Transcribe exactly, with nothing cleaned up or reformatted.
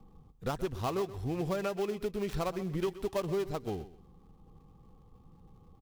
রাতে ভালো ঘুম হয় না বলেই তো তুমি সারাদিন বিরক্তকর হয়ে থাকো।